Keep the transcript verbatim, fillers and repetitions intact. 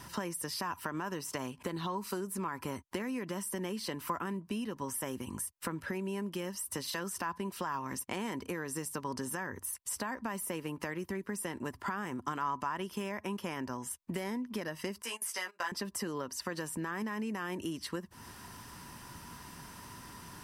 place to shop for Mother's Day than Whole Foods Market. They're your destination for unbeatable savings, from premium gifts to show-stopping flowers and irresistible desserts. Start by saving thirty-three percent with Prime on all body care and candles. Then get a fifteen-stem bunch of tulips for just nine ninety-nine each with